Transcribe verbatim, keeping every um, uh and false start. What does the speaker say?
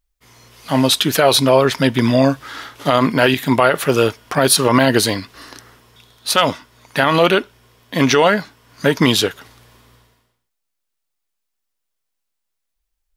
almost two thousand dollars, maybe more. Um, now you can buy it for the price of a magazine. So, download it, enjoy, make music.